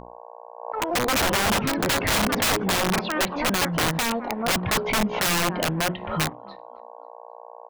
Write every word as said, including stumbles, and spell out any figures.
A mud pot inside a mud pot.